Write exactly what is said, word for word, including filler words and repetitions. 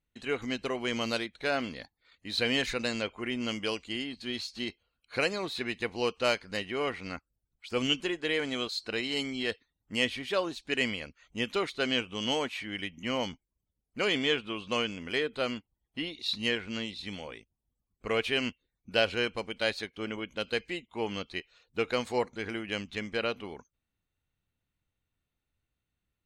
Трехметровый монолит камня и замешанной на курином белке извести хранил в себе тепло так надежно, что внутри древнего строения не ощущалось перемен не то что между ночью или днем, но и между знойным летом и снежной зимой. Впрочем, даже попытайся кто-нибудь натопить комнаты до комфортных людям температур,